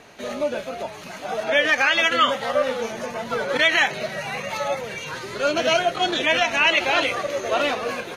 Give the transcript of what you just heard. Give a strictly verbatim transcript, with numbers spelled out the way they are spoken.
കാലി കെട്ടണം കാലി കാലി പറയാം.